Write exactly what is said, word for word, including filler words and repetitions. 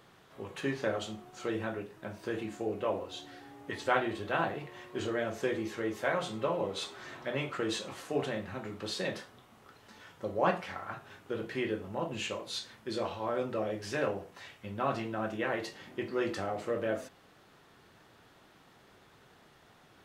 or two thousand three hundred thirty-four dollars. Its value today is around thirty-three thousand dollars, an increase of fourteen hundred percent. The white car that appeared in the modern shots is a Hyundai Excel. In nineteen ninety-eight it retailed for about